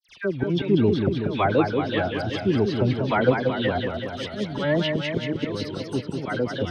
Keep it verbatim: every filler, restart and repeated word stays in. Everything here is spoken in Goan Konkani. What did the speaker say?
गोंयची लोकसंख्या वाढत चालली आहे. गोंयची लोकसंख्या वाढत चालली आहे. गोंयची लोकसंख्या वाढत